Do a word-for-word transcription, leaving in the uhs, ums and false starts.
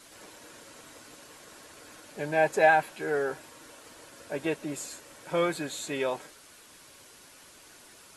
And that's after I get these hoses sealed.